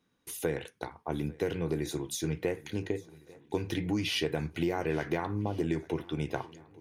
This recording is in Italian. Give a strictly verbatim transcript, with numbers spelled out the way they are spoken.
L'offerta all'interno delle soluzioni tecniche contribuisce ad ampliare la gamma delle opportunità.